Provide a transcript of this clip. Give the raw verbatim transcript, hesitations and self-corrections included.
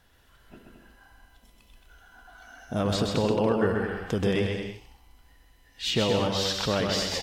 That was a tall order today. Show us Christ.